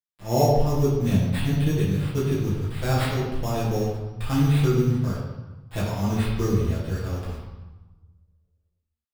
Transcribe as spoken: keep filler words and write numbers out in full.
All public men tempted and afflicted with the facile, pliable, time-serving heart have honest brody at their elbow.